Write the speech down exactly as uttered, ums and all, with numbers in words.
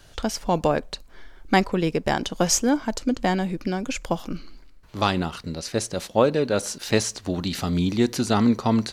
Stress vorbeugt. Mein Kollege Bernd Rössle hat mit Werner Hübner gesprochen. Weihnachten, das Fest der Freude, das Fest, wo die Familie zusammenkommt.